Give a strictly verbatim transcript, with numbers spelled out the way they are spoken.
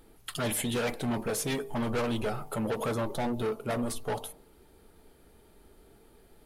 Elle fut directement placée en Oberliga comme représentante de l'Amersfoort.